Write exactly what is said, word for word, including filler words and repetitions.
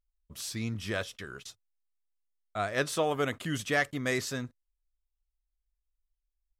obscene gestures. Uh, Ed Sullivan accused Jackie Mason